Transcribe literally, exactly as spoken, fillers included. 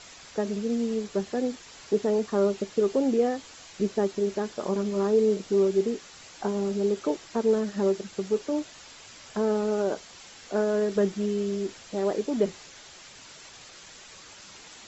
diri, bahkan misalnya hal kecil pun dia bisa cerita ke orang lain gitu loh. Jadi uh, menurutku karena hal tersebut tuh uh, uh, bagi cewek itu udah